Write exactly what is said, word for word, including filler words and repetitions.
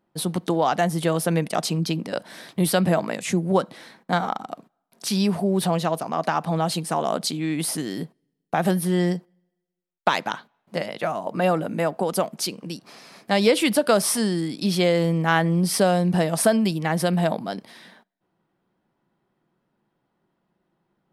人数不多啊，但是就身边比较亲近的女生朋友们有去问，那几乎从小长到大碰到性骚扰的几率是百分之百吧，对，就没有人没有过这种经历。那也许这个是一些男生朋友生理男生朋友们